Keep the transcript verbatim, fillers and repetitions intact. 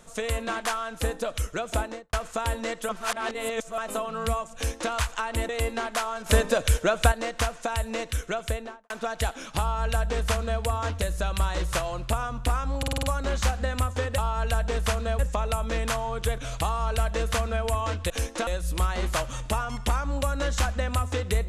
finna dance it, rough and it, tough and it, rough and it, my sound rough, tough and it, finna dance it, rough and it, tough and it, rough and dance. Watch out, all of this on the want is my sound. Pam pam, gonna shut them off it. All of this on the follow me no dread. All of this on the want is my sound. Pam pam, gonna shut them off it.